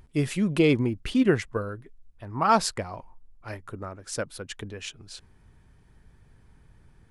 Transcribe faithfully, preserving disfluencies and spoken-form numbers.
If you gave me Petersburg and Moscow, I could not accept such conditions.